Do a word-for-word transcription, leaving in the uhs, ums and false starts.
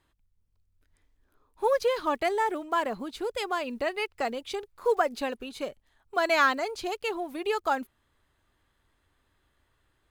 હું જે હોટલના રૂમમાં રહું છું તેમાં ઈન્ટરનેટ કનેક્શન ખૂબ જ ઝડપી છે. મને આનંદ છે કે હું વીડિયો કોન્ફ